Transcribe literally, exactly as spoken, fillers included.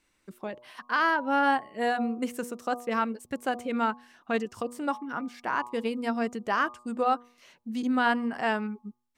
Gefreut. Aber, ähm, nichtsdestotrotz, wir haben das Pizzathema heute trotzdem noch mal am Start. Wir reden ja heute da drüber, wie man, ähm